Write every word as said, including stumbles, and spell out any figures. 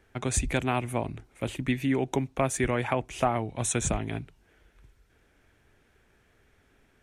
agos i Gaernarfon, felly bydd hi o gwmpas i roi help llaw os oes angen.